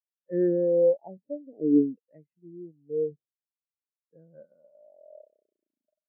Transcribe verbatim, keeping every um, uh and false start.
Uh, I think I will actually miss the